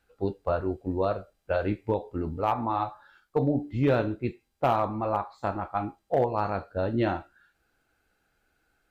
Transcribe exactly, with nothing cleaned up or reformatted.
baru keluar dari box belum lama, kemudian kita melaksanakan olahraganya